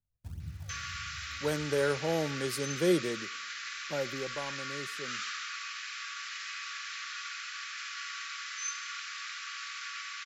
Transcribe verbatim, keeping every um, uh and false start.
when their home is invaded by the abomination.